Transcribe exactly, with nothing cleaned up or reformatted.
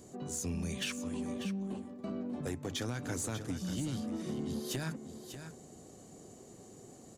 з мишкою. Та й почала казати їй, як